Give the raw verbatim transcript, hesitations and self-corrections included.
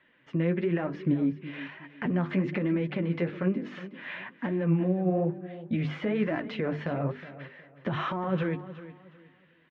Nobody loves me, and nothing's going to make any difference. And the more you say that to yourself, the harder it